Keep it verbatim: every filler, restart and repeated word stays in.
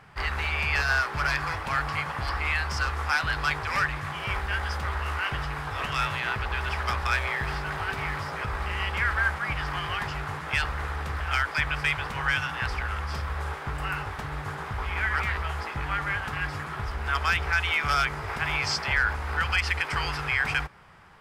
In the, uh, what I hope are capable hands of pilot Mike Doherty. You've done this for a while, haven't you? A little while, yeah. I've been doing this for about five years. About five years. Yep. And you're a rare breed as well, aren't you? Yep. Yeah. Our claim to fame is more rare than astronauts. Wow. You're really? Here, more rare than astronauts. Now, Mike, how do you, uh, how do you steer? Real basic controls in the airship.